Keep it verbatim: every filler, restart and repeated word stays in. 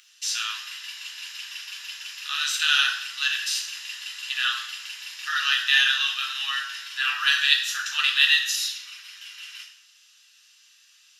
So I'll just uh, let it, you know, percolate that a little bit more. Then I'll rev it for twenty minutes.